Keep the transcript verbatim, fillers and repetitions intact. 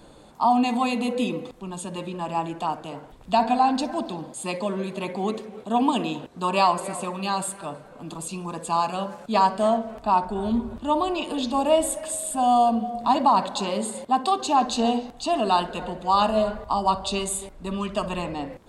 Au nevoie de timp până să devină realitate. Dacă la începutul secolului trecut românii doreau să se unească într-o singură țară, iată că acum românii își doresc să aibă acces la tot ceea ce celelalte popoare au acces de multă vreme.